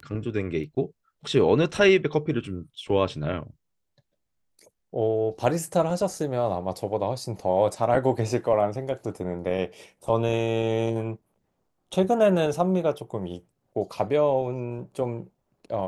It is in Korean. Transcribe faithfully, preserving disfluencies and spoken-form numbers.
강조된 게 있고 혹시 어느 타입의 커피를 좀 좋아하시나요? 어, 바리스타를 하셨으면 아마 저보다 훨씬 더 잘 알고 계실 거라는 생각도 드는데, 저는 최근에는 산미가 조금 있고 가벼운 좀